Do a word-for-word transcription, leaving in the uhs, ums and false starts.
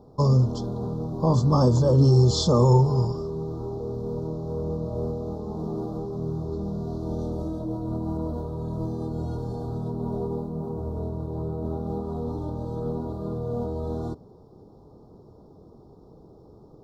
of my very soul.